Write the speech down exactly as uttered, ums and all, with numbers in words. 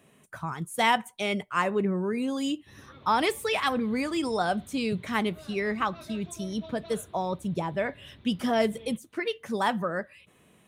concept. And I would really, honestly, I would really love to kind of hear how Q T put this all together because it's pretty clever.